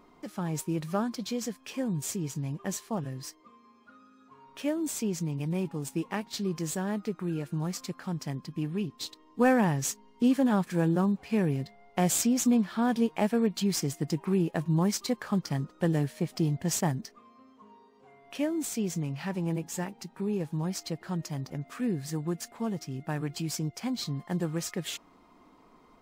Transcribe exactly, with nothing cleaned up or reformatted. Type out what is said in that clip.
Defines the advantages of kiln seasoning as follows. Kiln seasoning enables the actually desired degree of moisture content to be reached, whereas, even after a long period, air seasoning hardly ever reduces the degree of moisture content below fifteen percent. Kiln seasoning having an exact degree of moisture content improves a wood's quality by reducing tension and the risk of